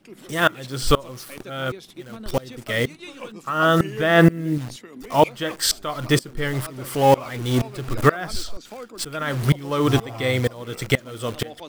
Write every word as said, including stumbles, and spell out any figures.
yeah, I just sort of uh, you know, played the game, and then objects started disappearing from the floor that I needed to progress. So then I reloaded the game in order to get those objects